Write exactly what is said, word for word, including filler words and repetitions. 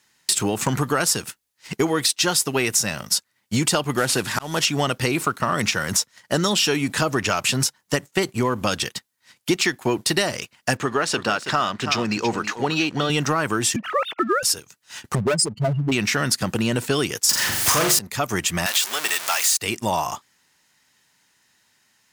tool from Progressive. It works just the way it sounds. You tell Progressive how much you want to pay for car insurance, and they'll show you coverage options that fit your budget. Get your quote today at Progressive dot com to join the over twenty-eight million drivers who Progressive. Progressive Casualty Insurance Company and Affiliates. Price and coverage match limited by state law.